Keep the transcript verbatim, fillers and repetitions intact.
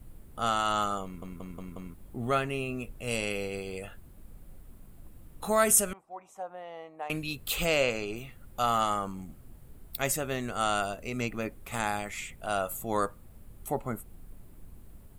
um, running a Core i seven forty-seven ninety K, um, i seven, uh, eight megabyte cache, uh, for four point